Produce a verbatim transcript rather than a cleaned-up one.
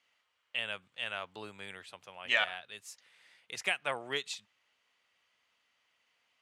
and a and a Blue Moon or something like yeah. that. It's it's got the rich